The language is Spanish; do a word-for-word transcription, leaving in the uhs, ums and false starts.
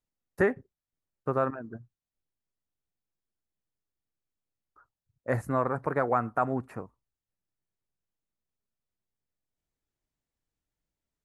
Sí, totalmente. Snorlax porque aguanta mucho.